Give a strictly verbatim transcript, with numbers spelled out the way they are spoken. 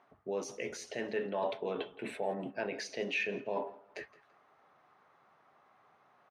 was extended northward to form an extension of Th.